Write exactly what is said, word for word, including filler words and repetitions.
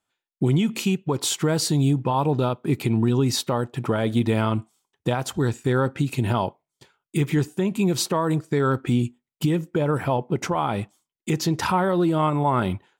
When you keep what's stressing you bottled up, it can really start to drag you down. That's where therapy can help. If you're thinking of starting therapy, give BetterHelp a try. It's entirely online.